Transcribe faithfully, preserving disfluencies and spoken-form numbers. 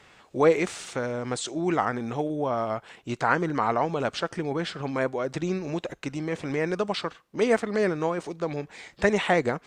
واقف آه، مسؤول عن ان هو يتعامل مع العملاء بشكل مباشر، هم يبقوا قادرين ومتاكدين مية في المية ان ده بشر، مية في المية لان هو واقف قدامهم. تاني حاجه